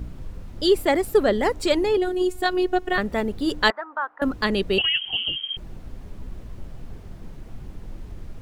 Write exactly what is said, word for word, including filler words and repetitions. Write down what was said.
ఈ సరస్సు వల్ల చెన్నైలోని సమీప ప్రాంతానికి అదంబాక్కం అనే పేరు